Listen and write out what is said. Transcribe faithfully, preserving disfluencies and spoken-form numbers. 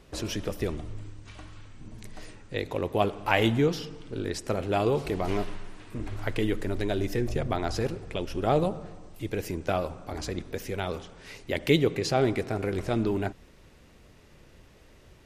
su situación. Eh, con lo cual, a ellos les traslado que van a, aquellos que no tengan licencia van a ser clausurados y precintados, van a ser inspeccionados. Y aquellos que saben que están realizando una